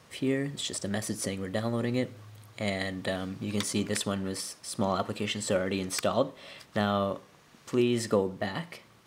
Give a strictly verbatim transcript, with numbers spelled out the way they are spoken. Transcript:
Here, it's just a message saying we're downloading it, and um, you can see this one was small applications already installed. Now, please go back